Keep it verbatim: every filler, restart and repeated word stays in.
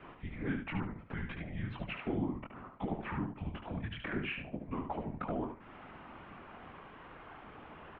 He had, during the thirteen years which followed, gone through a political education of no common colour.